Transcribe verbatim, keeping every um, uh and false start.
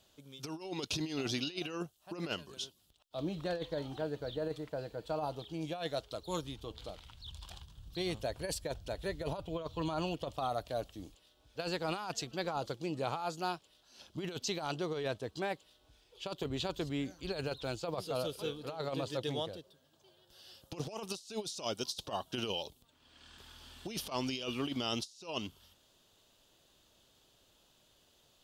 The Roma community leader remembers. A mi gyerekeink, ezek a gyerekek, ezek a családok mind jajgattak, ordítottak, féltek, reszkedtek, reggel hat órakor már nótapára keltünk. De ezek a nácik megálltak minden háznál, büdös cigán dögöljetek meg, stb. stb. Illetlen szavakkal rágalmaztak minket. But what of the suicide that sparked it all? We found the elderly man's son.